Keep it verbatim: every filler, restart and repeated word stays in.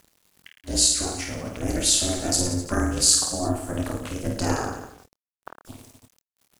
The structure would later serve as an Burness core for the completed dam.